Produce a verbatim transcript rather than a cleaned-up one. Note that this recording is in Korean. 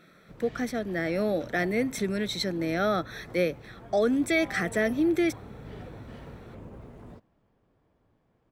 극복하셨나요? 라는 질문을 주셨네요. 네, 언제 가장 힘드